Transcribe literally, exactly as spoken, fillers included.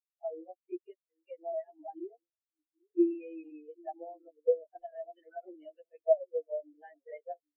así que, que no eran válidos. Y el amor, nosotros vamos a tener una reunión respecto a eso con la empresa